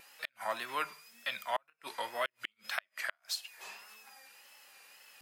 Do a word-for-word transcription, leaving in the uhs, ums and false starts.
in Hollywood in order to avoid being typecast.